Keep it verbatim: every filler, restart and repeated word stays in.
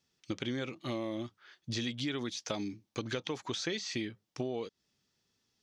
Например, делегировать там подготовку сессии по